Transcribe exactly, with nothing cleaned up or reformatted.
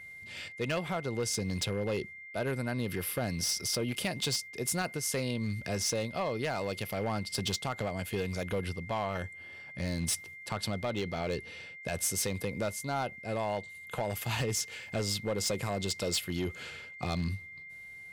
They know how to listen and to relate better than any of your friends. So you can't just, it's not the same as saying, oh yeah, like if I wanted to just talk about my feelings, I'd go to the bar and talk to my buddy about it. That's the same thing. That's not at all qualifies as what a psychologist does for you. Um,